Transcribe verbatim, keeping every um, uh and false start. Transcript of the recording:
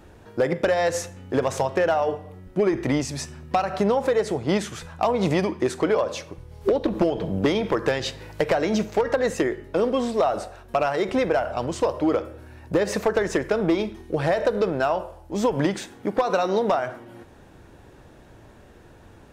leg press, elevação lateral, pule tríceps, para que não ofereçam riscos ao indivíduo escoliótico. Outro ponto bem importante é que, além de fortalecer ambos os lados para equilibrar a musculatura, deve-se fortalecer também o reto abdominal, os oblíquos e o quadrado lombar.